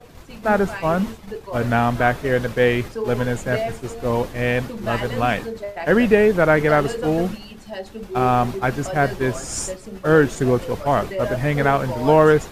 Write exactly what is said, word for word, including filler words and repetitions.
not as fun. But now I'm back here in the Bay, living in San Francisco and loving life. Every day that I get out of school, um, I just had this urge to go to a park. I've been hanging out in Dolores.